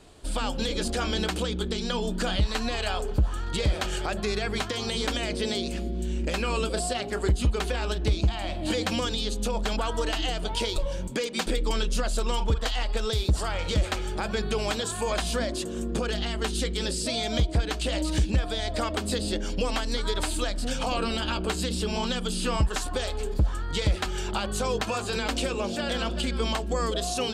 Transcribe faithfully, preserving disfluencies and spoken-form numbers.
Out niggas coming to play, but they know who cutting the net out. Yeah, I did everything they imaginate, and all of it's accurate, you can validate. Big money is talking, why would I advocate? Baby pick on the dress along with the accolades. Yeah, I've been doing this for a stretch. Put an average chick in the sea and make her the catch. Never in competition, want my nigga to flex. Hard on the opposition, won't ever show him respect. Yeah, I told Buzzin' I'll kill him, and I'm keeping my word as soon